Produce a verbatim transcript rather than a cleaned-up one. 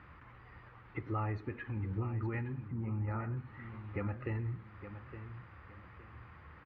It lies between Wunguin, Ningyan, Yamaten,